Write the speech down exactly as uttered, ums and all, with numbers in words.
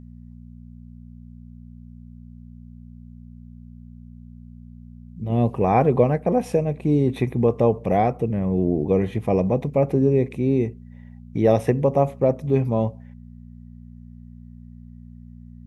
Não, claro, igual naquela cena que tinha que botar o prato, né? O garotinho fala, bota o prato dele aqui. E ela sempre botava o prato do irmão.